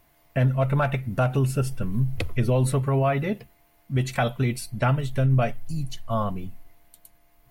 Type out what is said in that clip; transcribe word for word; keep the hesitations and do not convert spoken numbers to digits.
An automatic battle system is also provided, which calculates damage done by each army.